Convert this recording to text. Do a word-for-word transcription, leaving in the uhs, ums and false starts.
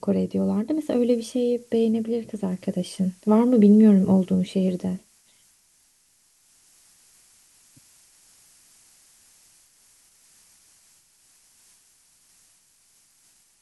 dekore ediyorlardı. Mesela öyle bir şeyi beğenebilir kız arkadaşın. Var mı bilmiyorum olduğun şehirde.